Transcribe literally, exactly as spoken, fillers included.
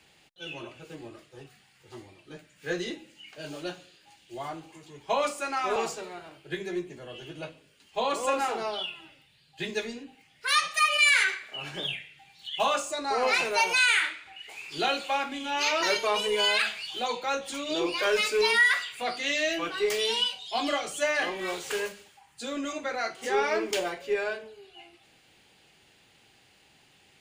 One, one, ready? One, two, three. Hosanna! Hosanna! Ring the wind, David. Hosanna! Ring the wind. Hosanna! Hosanna! Hosanna! Lalpa minga! Lalpa minga! Local chu! Local chu! Fakin! Fakin! Omrose! Omrose! Chunung berakian! Chunung berakian!